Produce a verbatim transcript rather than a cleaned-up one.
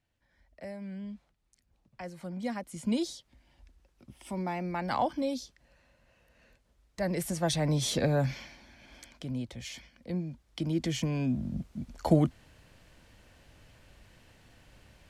Ähm, also von mir hat sie es nicht, von meinem Mann auch nicht. Dann ist es wahrscheinlich äh, genetisch, im genetischen Code.